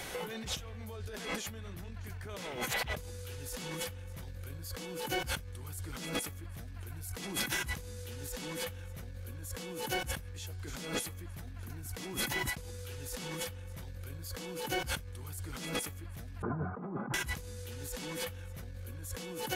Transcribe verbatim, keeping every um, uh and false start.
Wenn ich joggen wollte, hätte ich mir einen Hund gekauft. Pumpen ist gut, Pumpen ist gut. Du hast gehört, so viel Pumpen ist gut. Pumpen ist gut, Pumpen ist gut. Ich hab gehört, so viel Pumpen ist gut. Pumpen ist gut, Pumpen ist gut. Du hast gehört, so viel Pumpen ist gut. Pumpen ist gut, Pumpen ist gut.